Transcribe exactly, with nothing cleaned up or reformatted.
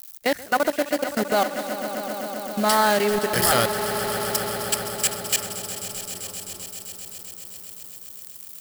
איך? למה אתה חושב שאתה חזר? מה הריבות את אחד